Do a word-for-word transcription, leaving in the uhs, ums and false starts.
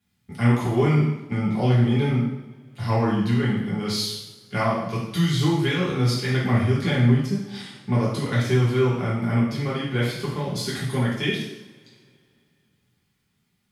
En ook gewoon een algemene how are you doing. En dus, ja, dat doet zoveel en dat is eigenlijk maar een heel kleine moeite, maar dat doet echt heel veel. En, en op die manier blijf je toch wel een stuk geconnecteerd.